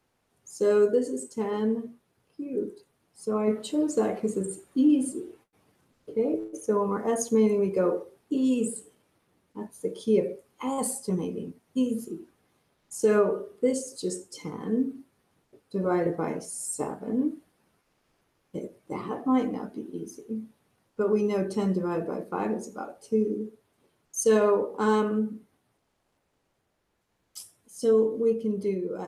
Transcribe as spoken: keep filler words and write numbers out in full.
So this is ten cubed. So I chose that because it's easy. Okay, so when we're estimating, we go easy. That's the key of estimating, easy. So this is just ten divided by seven. Okay, that might not be easy, but we know ten divided by five is about two. So, um, so we can do uh,